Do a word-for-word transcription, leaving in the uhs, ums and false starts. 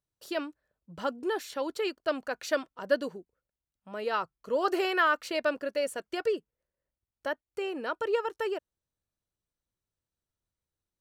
ह्यं भग्नशौचयुक्तं कक्षम् अददुः, मया क्रोधेन आक्षेपं कृते सत्यपि तत् ते न पर्यवर्तयन्।